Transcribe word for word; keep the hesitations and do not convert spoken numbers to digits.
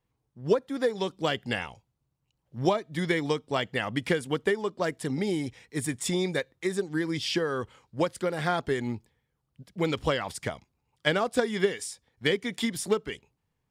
what do they look like now? What do they look like now? Because what they look like to me is a team that isn't really sure what's going to happen when the playoffs come. And I'll tell you this, they could keep slipping.